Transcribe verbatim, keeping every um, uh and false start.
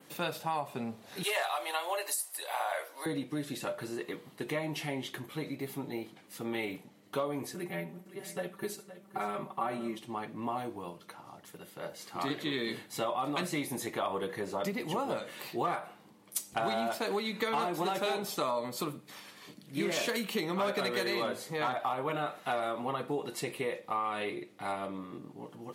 first half and yeah I mean I wanted to uh, really briefly start because the game changed completely differently for me going to the game yesterday because um, I used my My World card for the first time. Did you? So I'm not and a season ticket holder because I did it work? Well, uh, were you ta- were you going up I, to the I turnstile and sort of you were yeah, shaking? Am I, I going to get really in? Yeah. I, I went up um, when I bought the ticket. I um, what, what